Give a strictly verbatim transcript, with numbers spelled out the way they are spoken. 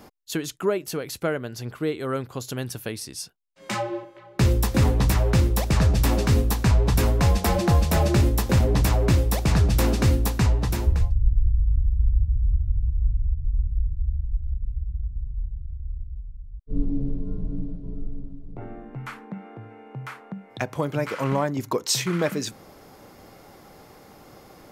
so it's great to experiment and create your own custom interfaces. At Point Blank Online, you've got two methods.